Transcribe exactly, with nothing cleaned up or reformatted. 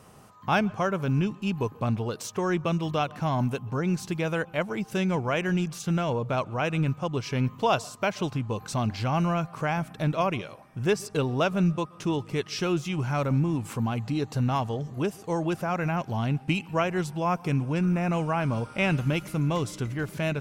I'm part of a new ebook bundle at story bundle dot com that brings together everything a writer needs to know about writing and publishing, plus specialty books on genre, craft, and audio. This eleven-book toolkit shows you how to move from idea to novel, with or without an outline, beat writer's block and win NaNoWriMo, and make the most of your fantasy.